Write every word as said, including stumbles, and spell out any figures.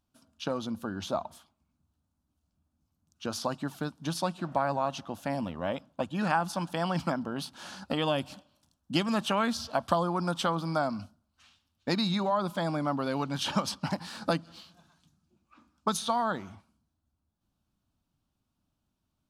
chosen for yourself. Just like your just like your biological family, right? Like you have some family members that you're like, given the choice, I probably wouldn't have chosen them. Maybe you are the family member they wouldn't have chosen, right? Like, but sorry.